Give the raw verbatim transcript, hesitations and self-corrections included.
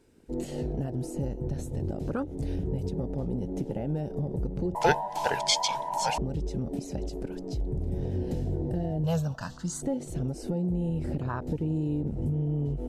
Nadam se da ste dobro. Nećemo pominjati vreme ovoga puta. Reći će. Morit ćemo i sve će proći. E, ne znam kakvi ste, samosvojni, hrabri, m,